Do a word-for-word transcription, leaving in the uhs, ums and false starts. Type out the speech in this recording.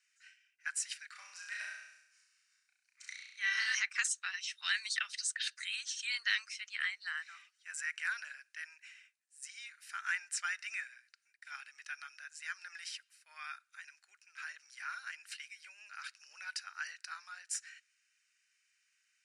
Herzlich willkommen, Sibylle. Ja, hallo Herr Kasper, ich freue mich auf das Gespräch. Vielen Dank für die Einladung. Ja, sehr gerne, denn Sie vereinen zwei Dinge gerade miteinander. Sie haben nämlich vor einem guten halben Jahr einen Pflegejungen, acht Monate alt damals,